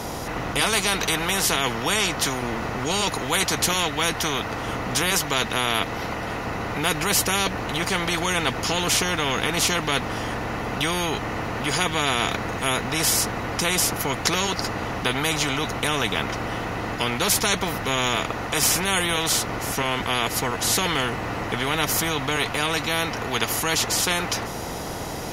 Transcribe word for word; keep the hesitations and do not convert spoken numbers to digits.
Elegant, it means a way to walk, way to talk, way to dress, but uh, not dressed up. You can be wearing a polo shirt or any shirt, but you you have a, a this taste for clothes that makes you look elegant. On those type of uh, scenarios from uh, for summer, if you want to feel very elegant with a fresh scent,